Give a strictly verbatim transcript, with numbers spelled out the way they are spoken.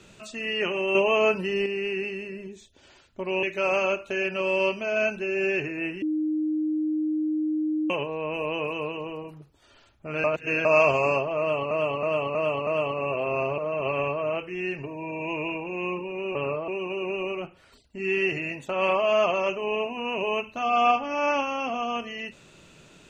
Progate nomen Dei, Leabimur in salutari